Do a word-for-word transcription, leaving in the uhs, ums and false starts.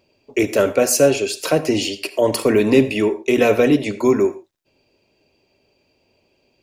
est un passage stratégique entre le Nebbio et la vallée du Golo.